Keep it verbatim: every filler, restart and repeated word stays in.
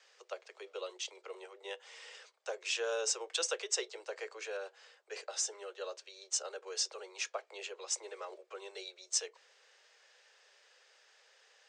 tak takový bilanční pro mě hodně. Takže se občas taky cítím tak, jako že bych asi měl dělat víc, anebo jestli to není špatně, že vlastně nemám úplně nejvíce.